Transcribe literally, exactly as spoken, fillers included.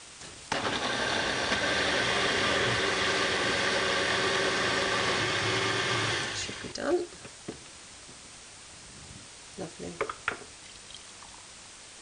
Should be done. Lovely.